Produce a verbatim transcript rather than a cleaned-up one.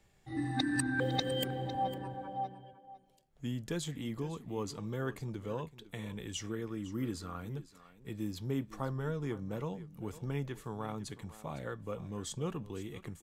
The Desert Eagle was American developed and Israeli redesigned. It is made primarily of metal with many different rounds it can fire, but most notably it can